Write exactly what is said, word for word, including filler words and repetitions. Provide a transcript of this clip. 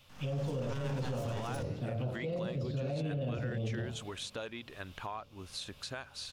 Latin and Greek languages and literatures were studied and taught with success.